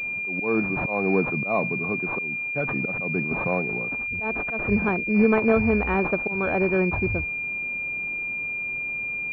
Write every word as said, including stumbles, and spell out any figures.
the words of the song and what it's about, but the hook is so catchy. That's how big of a song it was. That's Dustin Hunt. You might know him as the former editor-in-chief of